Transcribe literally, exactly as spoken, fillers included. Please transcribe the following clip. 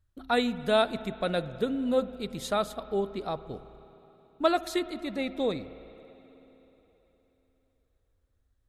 ay da iti panagdengeg iti sasao ti Apo. Malaksit iti daytoy.